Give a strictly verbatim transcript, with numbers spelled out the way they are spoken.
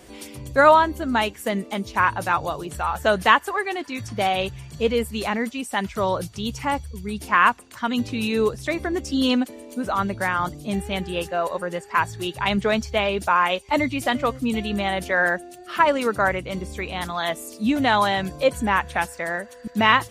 throw on some mics and, and chat about what we saw. So that's what we're going to do today. It is the Energy Central D-Tech recap coming to you straight from the team who's on the ground in San Diego over this past week. I am joined today by Energy Central Community Manager, highly regarded industry analyst. You know him. It's Matt Chester. Matt,